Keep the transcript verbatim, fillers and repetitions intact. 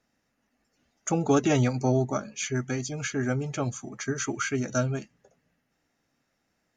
中国电影博物馆是北京市人民政府直属事业单位。